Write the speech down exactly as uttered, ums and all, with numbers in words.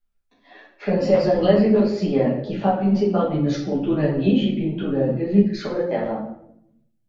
Francesc Anglès i Garcia, qui fa principalment escultura en guix i pintura acrílic sobre tela.